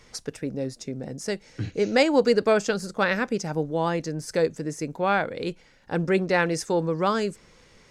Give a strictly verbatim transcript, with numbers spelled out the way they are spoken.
between those two men. So it may well be that Boris Johnson's quite happy to have a widened scope for this inquiry and bring down his former rival.